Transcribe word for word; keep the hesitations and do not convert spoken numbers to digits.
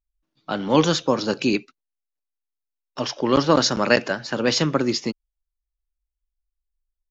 En molts esports d'equip, els colors de la samarreta serveixen per distingir